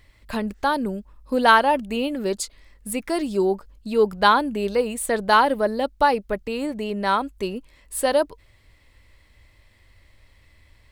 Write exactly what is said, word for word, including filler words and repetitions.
ਅਖੰਡਤਾ ਨੂੰ ਹੁਲਾਰਾ ਦੇਣ ਵਿੱਚ ਜ਼ਿਕਰਯੋਗ ਯੋਗਦਾਨ ਦੇ ਲਈ ਸਰਦਾਰ ਵੱਲਭ ਭਾਈ ਪਟੇਲ ਦੇ ਨਾਮ ਤੇ ਸਰਬ